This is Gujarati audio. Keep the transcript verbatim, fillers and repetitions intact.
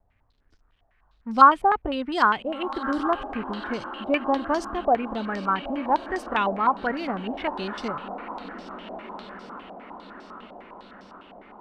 વાસા પ્રેવિયા એ એક દુર્લભ સ્થિતિ છે જે ગર્ભસ્થ પરિભ્રમણમાંથી રક્તસ્રાવમાં પરિણમી શકે છે.